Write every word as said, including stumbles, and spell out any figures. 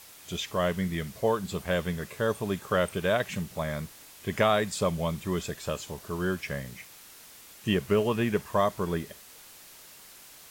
describing the importance of having a carefully crafted action plan to guide someone through a successful career change. The ability to properly